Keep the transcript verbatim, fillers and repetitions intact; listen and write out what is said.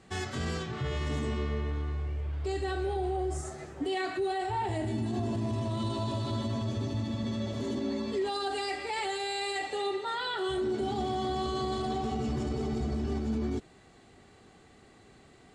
Quedamos de acuerdo, lo dejé tomando.